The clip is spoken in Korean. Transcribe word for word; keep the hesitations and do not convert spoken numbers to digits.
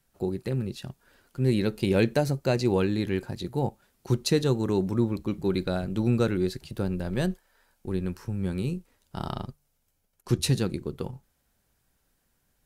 오기 때문이죠. 근데 이렇게 열다섯 가지 원리를 가지고 구체적으로 무릎을 꿇고 우리가 누군가를 위해서 기도한다면 우리는 분명히 아, 구체적이고도